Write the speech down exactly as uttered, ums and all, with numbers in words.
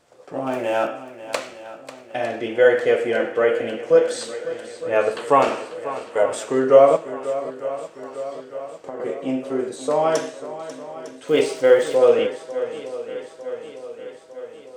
Drying out. And be very careful you don't break any clips. Now the front, grab a screwdriver, poke it in through the side, twist very slowly.